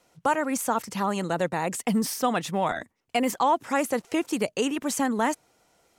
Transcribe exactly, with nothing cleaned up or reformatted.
buttery soft Italian leather bags, and so much more. And is all priced at fifty to eighty percent less.